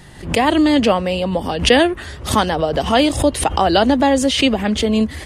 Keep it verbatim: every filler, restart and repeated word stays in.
گرم جامعه مهاجر، خانواده های خود، فعالان ورزشی و همچنین